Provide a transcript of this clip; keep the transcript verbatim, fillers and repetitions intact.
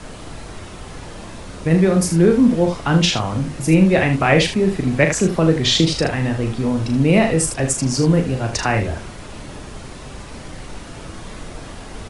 Wenn wir uns Löwenbruch anschauen, sehen wir ein Beispiel für die wechselvolle Geschichte einer Region, die mehr ist als die Summe ihrer Teile.